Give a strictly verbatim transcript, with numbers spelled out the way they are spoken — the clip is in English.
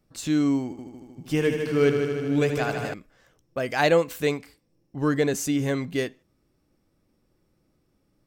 to get a good lick out of him. Like, I don't think we're going to see him get